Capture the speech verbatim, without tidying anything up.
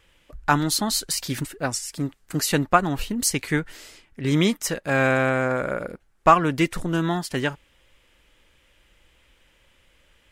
À mon sens, ce qui, alors, ce qui ne fonctionne pas dans le film, c'est que limite, euh, par le détournement, c'est-à-dire